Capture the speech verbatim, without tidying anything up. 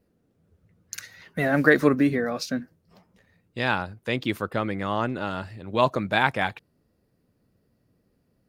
Man, I'm grateful to be here, Austin. Yeah, thank you for coming on, uh, and welcome back, actually.